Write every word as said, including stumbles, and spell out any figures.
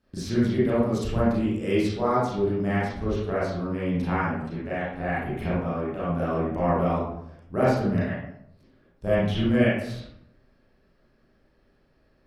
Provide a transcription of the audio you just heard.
As soon as you get done with those twenty A squats, you'll do max push press and remaining time with your backpack, your kettlebell, your dumbbell, your barbell. Rest a minute. Then two minutes.